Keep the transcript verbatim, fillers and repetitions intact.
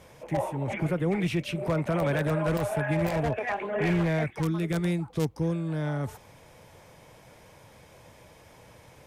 Scusate, undici e cinquantanove, Radio Onda Rossa di nuovo in collegamento con